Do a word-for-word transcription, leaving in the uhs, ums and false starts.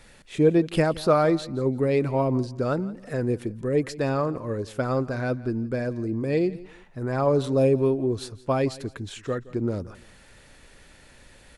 Should it capsize, no great harm is done, and if it breaks down or is found to have been badly made, an hour's labor will suffice to construct another.